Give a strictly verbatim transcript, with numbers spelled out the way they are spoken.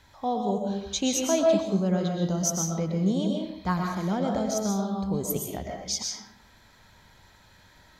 ها و چیزهایی که خوبه راجع به داستان بدونیم در خلال داستان توضیح داده میشن.